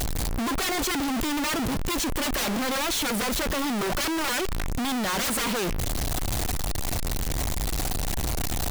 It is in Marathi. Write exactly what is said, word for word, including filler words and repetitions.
दुकानाच्या भिंतींवर भित्तिचित्र काढणाऱ्या शेजारच्या काही लोकांमुळे मी नाराज आहे.